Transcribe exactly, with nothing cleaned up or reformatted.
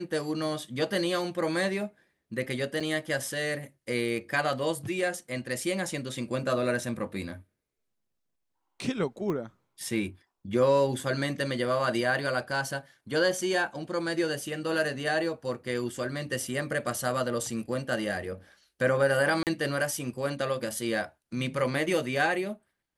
unos, yo tenía un promedio de que yo tenía que hacer eh, cada dos días entre cien a ciento cincuenta dólares en propina. ¡Qué locura! Sí, yo usualmente me llevaba a diario a la casa. Yo decía un promedio de cien dólares diario porque usualmente siempre pasaba de los cincuenta diarios. Pero verdaderamente no era cincuenta lo que hacía. Mi promedio diario